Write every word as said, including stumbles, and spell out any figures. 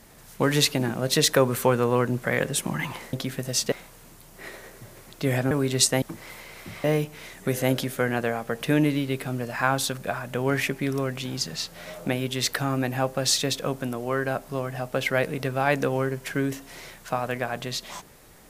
We're just gonna, let's just go before the Lord in prayer this morning. Thank you for this day. Dear Heavenly, we just thank you today. We thank you for another opportunity to come to the house of God to worship you, Lord Jesus. May you just come and help us just open the word up, Lord. Help us rightly divide the word of truth. Father God, just